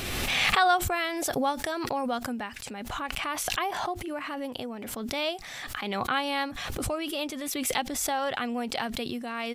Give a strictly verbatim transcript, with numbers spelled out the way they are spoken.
Hello friends, welcome or welcome back to my podcast. I hope you are having a wonderful day. I know I am. Before we get into this week's episode, I'm going to update you guys